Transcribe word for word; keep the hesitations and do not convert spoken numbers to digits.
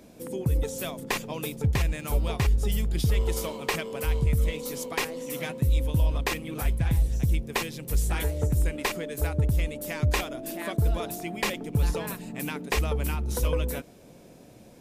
Fooling yourself, only depending on wealth. See, you can shake your salt and pepper, but I can't taste your spice. You got the evil all up in you like dice. I keep the vision precise and send these critters out the candy cow cutter. Fuck the butter, see, we make it Mazona and knock this loving out the solar.